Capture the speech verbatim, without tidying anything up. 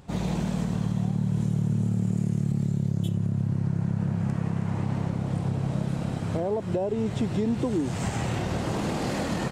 Pelep dari Cigintung.